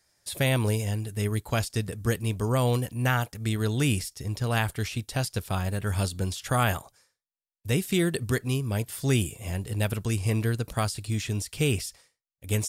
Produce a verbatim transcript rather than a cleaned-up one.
family, and they requested Brittany Barone not be released until after she testified at her husband's trial. They feared Brittany might flee and inevitably hinder the prosecution's case against